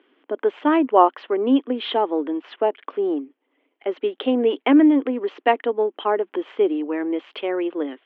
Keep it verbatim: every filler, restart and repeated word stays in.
but the sidewalks were neatly shoveled and swept clean, as became the eminently respectable part of the city where Miss Terry lived.